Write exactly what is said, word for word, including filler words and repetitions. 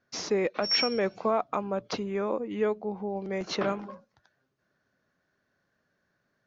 Yahise acomekwa amatiyo yo guhumekeramo